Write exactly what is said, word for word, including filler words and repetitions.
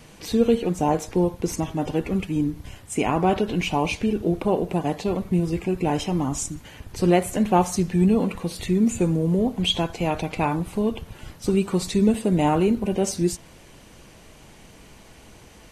Zürich und Salzburg bis nach Madrid und Wien. Sie arbeitet in Schauspiel, Oper, Operette und Musical gleichermaßen. Zuletzt entwarf sie Bühne und Kostüm für Momo am Stadttheater Klagenfurt sowie Kostüme für Merlin oder das Wüst